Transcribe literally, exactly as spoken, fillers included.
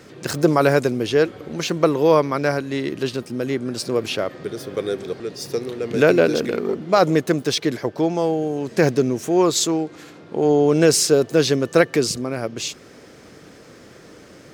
تخدم على هذا المجال ومش نبلغوها معناها للجنة المالية من مجلس نواب الشعب. بالنسبة لبرنامج العقود تستنوا لما لا لا, لا, لا بعد ما يتم تشكيل الحكومة وتهدى النفوس و... والناس تنجم تركز معناها باش